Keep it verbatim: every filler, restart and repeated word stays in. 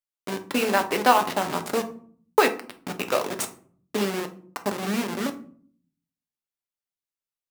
till att idag känna så sjukt mycket goals i min kommun.